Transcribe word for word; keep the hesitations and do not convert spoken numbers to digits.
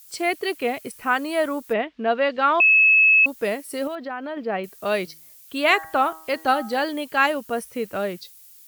क्षेत्रकेँ स्थानीय रूपेँ नवेगाँव रूपेँ सेहो जानल जाइत अछि किएक तँ एतय जल निकाय उपस्थित अछि।